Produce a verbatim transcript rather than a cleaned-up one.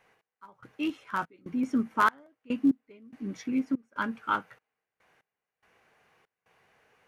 Auch ich habe in diesem Fall gegen den Entschließungsantrag